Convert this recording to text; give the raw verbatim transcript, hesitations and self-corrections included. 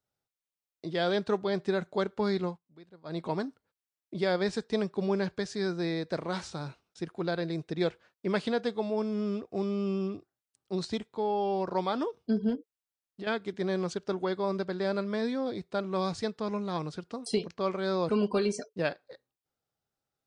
ya adentro pueden tirar cuerpos y los buitres van y comen. Y a veces tienen como una especie de terraza circular en el interior. Imagínate como un, un, un circo romano, uh-huh. ya que tienen, ¿no es cierto?, el hueco donde pelean al medio y están los asientos a los lados, ¿no es cierto? Sí. Por todo alrededor. Como un coliseo. Ya.